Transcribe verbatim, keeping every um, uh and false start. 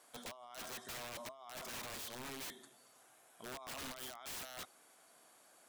طاعتك وطاعة رسولك. اللهم اجعلنا